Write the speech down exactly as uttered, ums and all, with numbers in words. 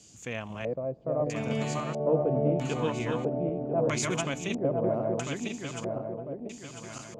family. So I start off family. With open D. Double here. I switch my fingers around. My fingers around.